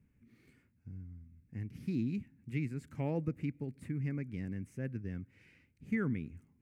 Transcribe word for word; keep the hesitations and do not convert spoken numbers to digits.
Um, and he, Jesus, called the people to him again and said to them, "Hear me,